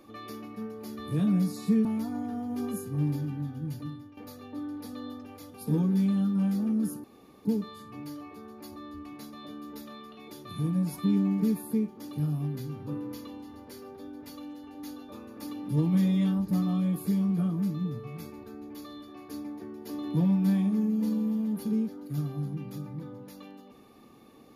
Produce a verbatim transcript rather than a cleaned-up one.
Står vid hennes port, hennes bild i fickan, de är hjältarna i filmen. Hon är flickan.